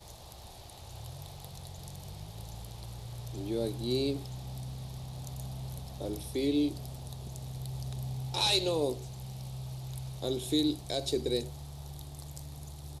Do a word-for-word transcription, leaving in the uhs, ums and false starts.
Yo aquí. Alfil. ¡Ay, no! Alfil H tres.